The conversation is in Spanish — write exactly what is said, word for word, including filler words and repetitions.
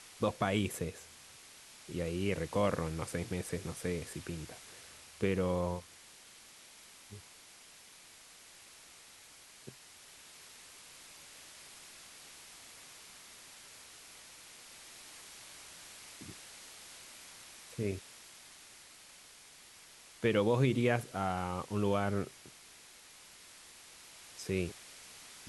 dos países. Y ahí recorro en los seis meses, no sé si pinta. Pero sí. Pero vos irías a un lugar, sí.